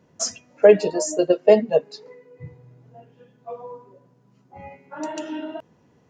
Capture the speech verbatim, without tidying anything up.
Prejudice the defendant.